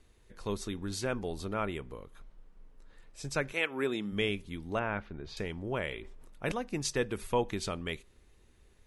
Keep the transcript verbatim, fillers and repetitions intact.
closely resembles an audiobook. Since I can't really make you laugh in the same way, I'd like instead to focus on making